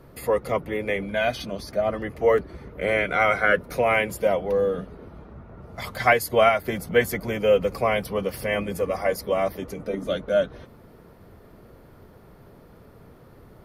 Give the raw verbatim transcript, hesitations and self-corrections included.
for a company named National Scouting Report, and I had clients that were high school athletes. Basically, the, the clients were the families of the high school athletes and things like that.